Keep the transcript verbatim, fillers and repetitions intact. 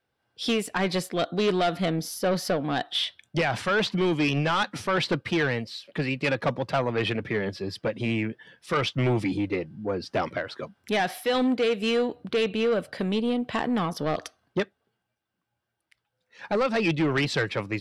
he's, I just, lo- we love him so, so much. Yeah, first movie, not first appearance, because he did a couple television appearances, but he first movie he did was Down Periscope. Yeah, film debut debut of comedian Patton Oswalt. Yep. I love how you do research of these